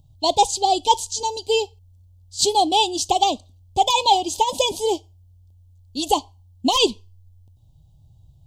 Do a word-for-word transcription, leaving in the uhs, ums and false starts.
私はイカツチの御句、主の命に従い、ただいまより参戦する。いざ、参る。